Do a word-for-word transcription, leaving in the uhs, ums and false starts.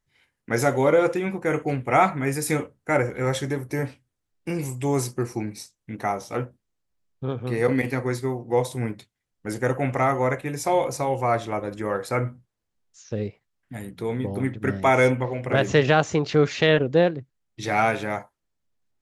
Mas agora eu tenho um que eu quero comprar, mas assim, eu- cara, eu acho que eu devo ter uns doze perfumes em casa, sabe? Que Uhum. realmente é uma coisa que eu gosto muito. Mas eu quero comprar agora aquele sal, Salvage lá da Dior, sabe? Sei. Aí tô me, tô Bom me demais. preparando para comprar Mas ele. você já sentiu o cheiro dele? Já, já.